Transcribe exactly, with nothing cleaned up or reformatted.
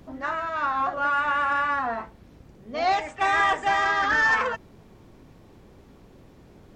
Знала, не сказала.